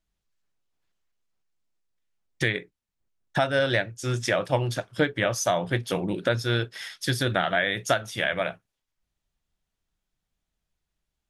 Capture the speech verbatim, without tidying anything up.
对，它的两只脚通常会比较少会走路，但是就是拿来站起来罢了。